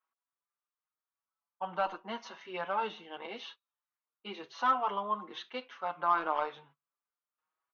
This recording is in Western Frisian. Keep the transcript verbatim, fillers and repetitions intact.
Omdat it net sa fier reizgjen is, is it Sauerlân geskikt foar deireizen.